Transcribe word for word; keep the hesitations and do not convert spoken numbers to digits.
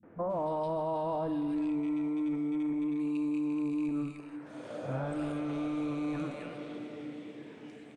آمين آمين